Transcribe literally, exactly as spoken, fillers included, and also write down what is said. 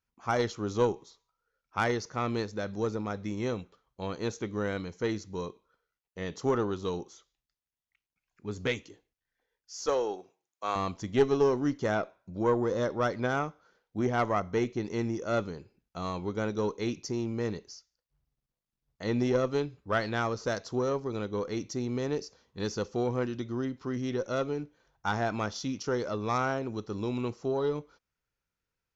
highest results, highest comments that wasn't my D M on Instagram and Facebook and Twitter results was bacon. So um, to give a little recap where we're at right now, we have our bacon in the oven. Um, we're going to go eighteen minutes in the oven. Right now it's at twelve. We're going to go eighteen minutes, and it's a four hundred degree preheated oven. I had my sheet tray aligned with aluminum foil.